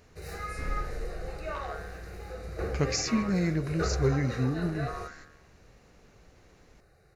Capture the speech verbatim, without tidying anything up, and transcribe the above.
как сильно я люблю свою юлю.